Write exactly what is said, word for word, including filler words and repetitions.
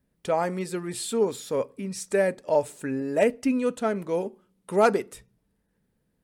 Time is a resource, so instead of letting your time go, grab it.